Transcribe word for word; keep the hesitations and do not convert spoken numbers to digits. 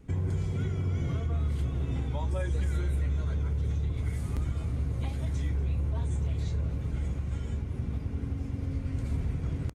Vallahi kimse...